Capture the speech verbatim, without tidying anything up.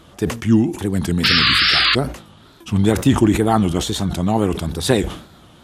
più frequentemente modificata. Sono gli articoli che vanno dal sessantanove all'ottantasei.